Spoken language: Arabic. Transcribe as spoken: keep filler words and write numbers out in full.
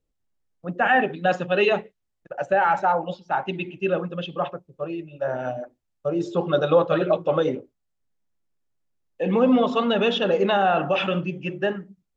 وانت عارف انها سفريه تبقى ساعه، ساعه ونص، ساعتين بالكثير لو انت ماشي براحتك في طريق ال- طريق السخنه ده اللي هو طريق القطاميه. المهم وصلنا يا باشا، لقينا البحر نضيف جدا.